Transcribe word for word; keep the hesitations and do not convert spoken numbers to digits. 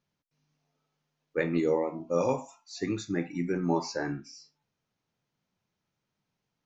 When you're on Earth, things make even more sense.